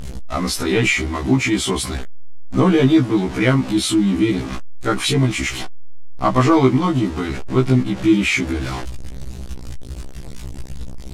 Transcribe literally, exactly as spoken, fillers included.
а настоящие могучие сосны. Но Леонид был упрям и суеверен, как все мальчишки. А, пожалуй, многих бы в этом и перещеголял.